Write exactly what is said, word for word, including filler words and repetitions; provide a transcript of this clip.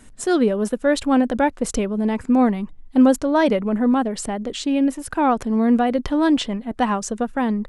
Sylvia was the first one at the breakfast table the next morning, and was delighted when her mother said that she and Missus Carleton were invited to luncheon at the house of a friend.